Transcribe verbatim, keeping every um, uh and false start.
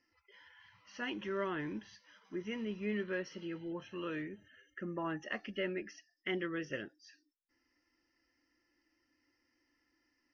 Saint Jerome's, within the University of Waterloo, combines academics and a residence.